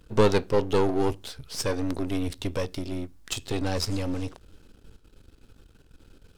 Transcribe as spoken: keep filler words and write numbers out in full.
бъде по-дълго от седем години в Тибет или четиринайсет, няма никакво.